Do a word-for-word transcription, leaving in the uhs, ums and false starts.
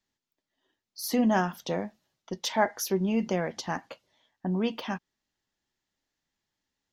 Soon after, the Turks renewed their attack and recaptured